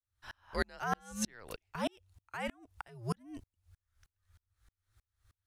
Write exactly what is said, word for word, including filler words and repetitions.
Or not um, necessarily? I, I don't, I wouldn't,